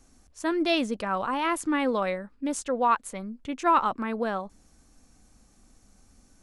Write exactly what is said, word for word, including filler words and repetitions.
Some days ago, I asked my lawyer, Mister Watson, to draw up my will.